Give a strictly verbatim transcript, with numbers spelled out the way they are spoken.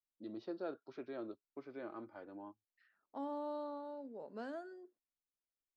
你们现在不是这样的不是这样安排的吗？哦，我们